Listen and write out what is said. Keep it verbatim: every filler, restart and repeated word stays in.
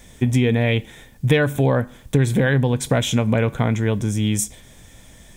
the D N A. Therefore, there's variable expression of mitochondrial disease.